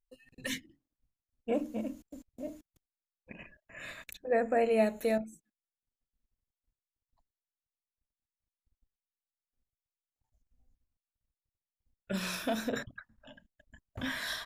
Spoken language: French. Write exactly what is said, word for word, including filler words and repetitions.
Leva ele a pensar.